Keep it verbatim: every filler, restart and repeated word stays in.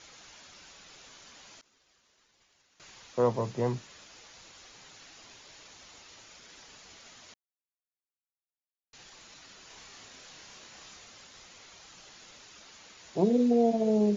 ¿Pero por quién? Uh.